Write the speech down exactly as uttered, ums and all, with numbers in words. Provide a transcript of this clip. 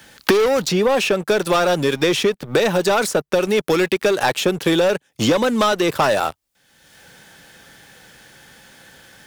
તેઓ જીવા શંકર દ્વારા નિર્દેશિત બે હજાર સત્તરની પોલિટિકલ એક્શન થ્રિલર યમનમાં દેખાયા.